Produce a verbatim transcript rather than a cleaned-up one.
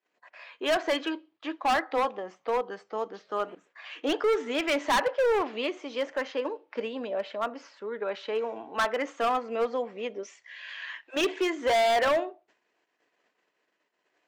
E eu sei de, de cor todas, todas, todas, todas. Inclusive, sabe que eu ouvi esses dias que eu achei um crime, eu achei um absurdo, eu achei um, uma agressão aos meus ouvidos. Me fizeram